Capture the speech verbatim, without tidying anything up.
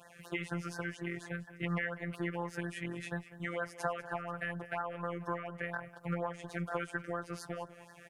Communications Association, the American Cable Association, U S Telecom, and Alamo Broadband. And the Washington Post reports a small